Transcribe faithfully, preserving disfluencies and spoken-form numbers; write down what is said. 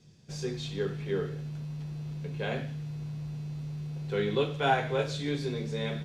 Six-year period, okay? So you look back, let's use an example.